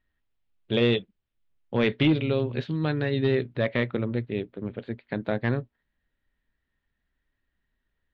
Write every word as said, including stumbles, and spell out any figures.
Le, o de Pirlo, es un man ahí de, de acá de Colombia que pues, me parece que canta bacano.